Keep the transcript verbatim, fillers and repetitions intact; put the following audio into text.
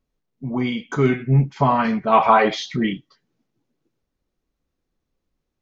We couldn't find the high street.